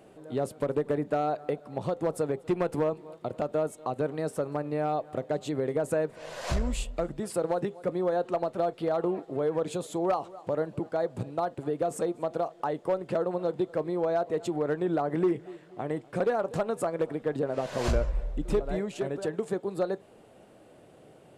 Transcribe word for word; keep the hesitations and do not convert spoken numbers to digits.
या स्पर्धेकरिता एक महत्त्वाचं व्यक्तिमत्व अर्थातच आदरणीय सन्मान्य प्रकाशजी वेडगा साहेब। पियुष अगदी सर्वाधिक कमी वयातला मात्र खेळाडू, वय वर्ष सोळा, परंतु काय भन्नाट वेगासहित मात्र आयकॉन खेळाडू म्हणून अगदी कमी वयात याची वर्णी लागली आणि खऱ्या अर्थानं चांगलं क्रिकेट ज्याने दाखवलं। इथे पियुष आणि चेंडू फेकून झाले।